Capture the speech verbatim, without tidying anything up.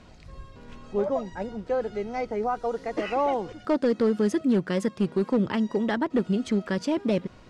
Cuối cùng anh cũng chơi được đến ngay thấy Hoa câu được cái tè rô. Câu tới tối với rất nhiều cái giật thì cuối cùng anh cũng đã bắt được những chú cá chép đẹp.